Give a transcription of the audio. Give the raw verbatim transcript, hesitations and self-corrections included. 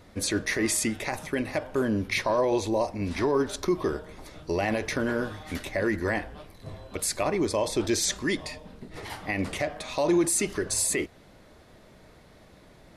Spencer Tracy, Katharine Hepburn, Charles Laughton, George Cukor, Lana Turner, and Cary Grant. But Scotty was also discreet and kept Hollywood secrets safe.